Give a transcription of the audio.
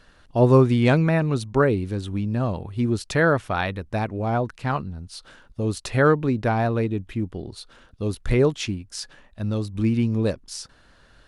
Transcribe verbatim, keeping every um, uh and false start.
Although the young man was brave, as we know, he was terrified at that wild countenance, those terribly dilated pupils, those pale cheeks, and those bleeding lips.